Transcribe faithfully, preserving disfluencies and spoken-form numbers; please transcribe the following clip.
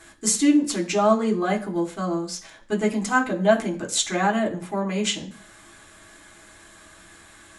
The students are jolly, likable fellows, but they can talk of nothing but strata and formation.